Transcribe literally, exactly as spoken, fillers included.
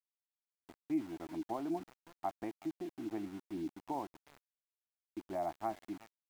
των πόλεμων απέκτησε την βελγική νικητικότητα. Η Κλαραχάσκη